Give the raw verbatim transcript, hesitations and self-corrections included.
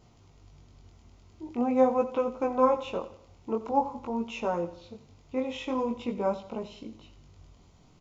Ну я вот только начал, но плохо получается. Я решила у тебя спросить.